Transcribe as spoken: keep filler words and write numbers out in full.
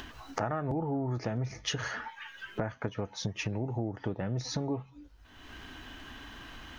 Дараа нь үр хөврөл амилчих байх гэж бодсон чинь үр хөврлүүд амилсангүй.